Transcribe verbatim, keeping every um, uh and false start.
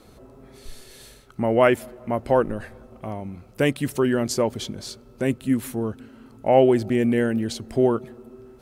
My wife, my partner, um, thank you for your unselfishness. Thank you for always being there and your support.